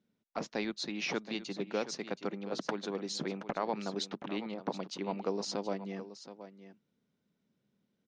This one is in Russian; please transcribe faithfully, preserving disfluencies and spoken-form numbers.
Остаются еще две делегации, которые не воспользовались своим правом на выступление по мотивам голосования.